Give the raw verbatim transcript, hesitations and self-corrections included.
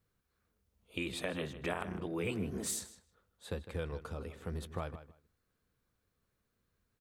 He said his damned wings, said Colonel Cully from his private...